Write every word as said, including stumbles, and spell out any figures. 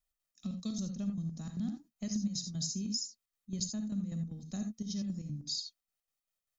El cos a tramuntana és més massís i està també envoltat de jardins.